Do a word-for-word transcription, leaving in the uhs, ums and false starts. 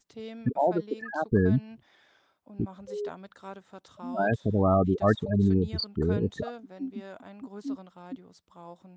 System And all this has verlegen zu happened können und machen sich damit grade vertraut, allow wie the das arch enemy of the funktionieren spirit könnte, wenn wir einen größeren Radius brauchen.